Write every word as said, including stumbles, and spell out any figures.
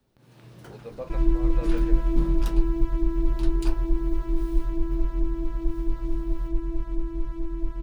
وظبطنا في النهارده قبل كده.